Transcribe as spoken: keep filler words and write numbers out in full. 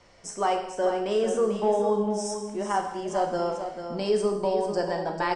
It's like the nasal bones, you have these are the nasal bones, and then the